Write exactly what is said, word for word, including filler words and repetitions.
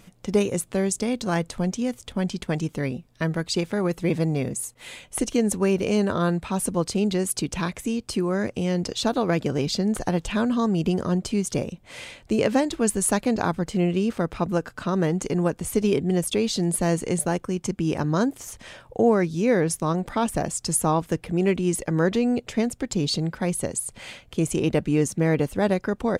Today is Thursday, July twentieth, twenty twenty-three. I'm Brooke Schaefer with Raven News. Citizens weighed in on possible changes to taxi, tour, and shuttle regulations at a town hall meeting on Tuesday. The event was the second opportunity for public comment in what the city administration says is likely to be a months or years-long process to solve the community's emerging transportation crisis. K C A W's Meredith Reddick reports.